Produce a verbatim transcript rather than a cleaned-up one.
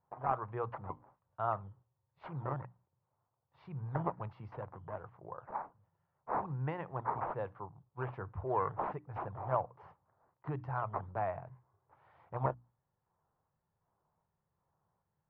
God revealed to me, um, she meant it. She meant it when she said for better for worse. She meant it when she said for rich or poor, sickness and health, good times and bad. And when